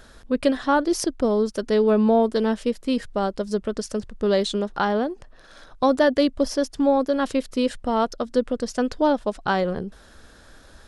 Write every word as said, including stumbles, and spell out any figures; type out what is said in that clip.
We can hardly suppose that they were more than a fiftieth part of the Protestant population of Ireland, or that they possessed more than a fiftieth part of the Protestant wealth of Ireland.